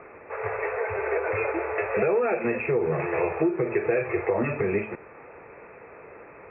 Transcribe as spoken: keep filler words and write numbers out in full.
Да ладно, чё вам, вкус по-китайски вполне прилично.